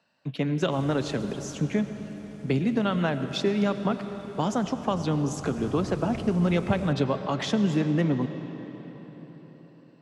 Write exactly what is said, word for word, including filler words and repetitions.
Kendimize alanlar açabiliriz. Çünkü belli dönemlerde bir şeyleri yapmak bazen çok fazla canımızı sıkabiliyor. Dolayısıyla belki de bunları yaparken acaba akşam üzerinde mi bunu